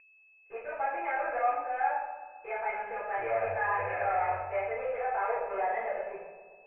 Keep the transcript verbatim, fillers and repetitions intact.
Itu pasti ngaruh dong ke ya financial planning ya kita ya gitu. Ya Biasanya kita tahu bulanan dapat